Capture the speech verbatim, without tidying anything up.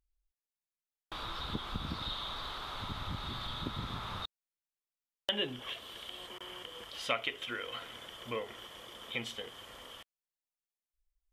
And suck it through. Boom. Instant.